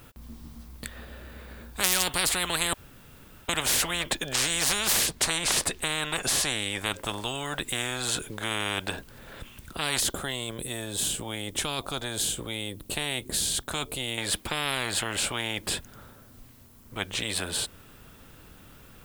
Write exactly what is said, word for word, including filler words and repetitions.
Hey y'all, Pastor Emil here. Of sweet Jesus, taste and see that the Lord is good. Ice cream is sweet, chocolate is sweet, cakes, cookies, pies are sweet, but Jesus